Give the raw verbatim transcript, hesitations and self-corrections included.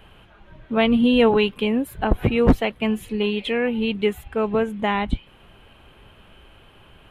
When he awakens, a few seconds later, he discovers that